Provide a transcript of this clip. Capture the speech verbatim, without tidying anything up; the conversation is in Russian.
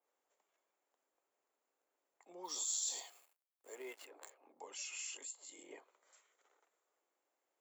ужасы рейтинг больше шести